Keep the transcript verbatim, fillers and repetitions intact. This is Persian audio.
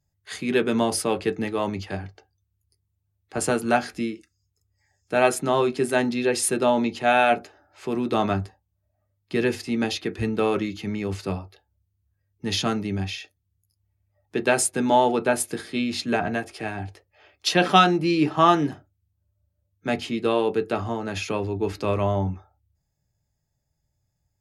خیره به ما ساکت نگاه می کرد. پس از لختی در اثنایی که زنجیرش صدا می کرد فرود آمد. گرفتیمش که پنداری که می افتاد. نشاندیمش. به دست ما و دست خیش لعنت کرد. چه خواندی هان؟ مکیدا به دهانش را و گفت آرام.